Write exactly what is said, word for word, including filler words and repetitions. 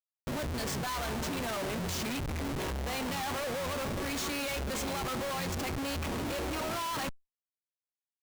Witness Valentino in cheek. They never would appreciate this lover boy's technique. If you want